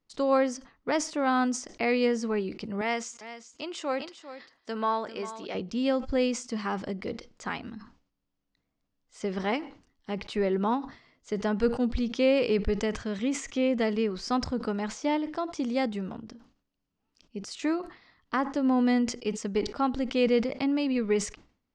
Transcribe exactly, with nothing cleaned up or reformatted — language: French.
stores, restaurants, areas where you can rest. In short, In short the mall the is mall the ideal place to have a good time. C'est vrai, actuellement, c'est un peu compliqué et peut-être risqué d'aller au centre commercial quand il y a du monde. It's true, at the moment it's a bit complicated and maybe risky